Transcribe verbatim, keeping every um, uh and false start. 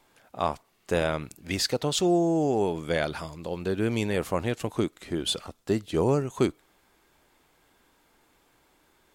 att eh, vi ska ta så väl hand om det. Det är min erfarenhet från sjukhus att det gör sjuk